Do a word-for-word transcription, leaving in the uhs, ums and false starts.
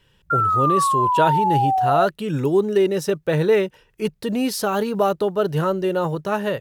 उन्होंने सोचा ही नहीं था कि लोन लेने से पहले इतनी सारी बातों पर ध्यान देना होता है।